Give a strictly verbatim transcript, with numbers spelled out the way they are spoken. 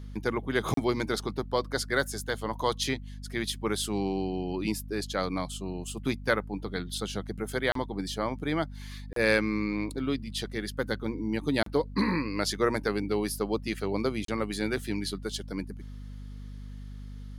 interloquire con voi mentre ascolto il podcast. Grazie Stefano Cocci, scrivici pure su, Insta, cioè, no, su, su Twitter, appunto, che è il social che preferiamo, come dicevamo prima. Ehm, lui dice che rispetto al mio cognato, ma sicuramente avendo visto What If e WandaVision, la visione del film risulta certamente più